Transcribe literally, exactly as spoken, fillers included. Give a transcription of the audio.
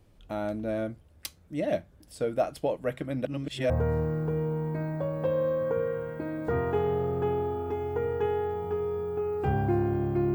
And um, yeah, so that's what recommend number share.